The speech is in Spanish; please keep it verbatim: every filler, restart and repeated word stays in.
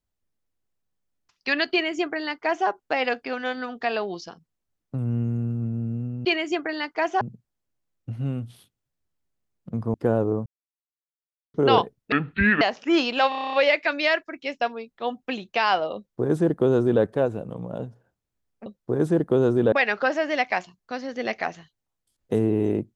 Que uno tiene siempre en la casa, pero que uno nunca lo usa. Mm, Tiene siempre en la casa. ujú, complicado. Pero No, eh, mentira, sí, lo voy a cambiar porque está muy complicado. puede ser cosas de la casa nomás. Puede ser cosas de la... Bueno, cosas de la casa, cosas de la casa. Eh,